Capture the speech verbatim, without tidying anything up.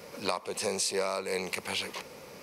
la potencial en